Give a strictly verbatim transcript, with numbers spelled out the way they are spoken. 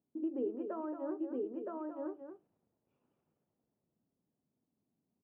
Đi biển với tôi nữa, đi biển với tôi nữa.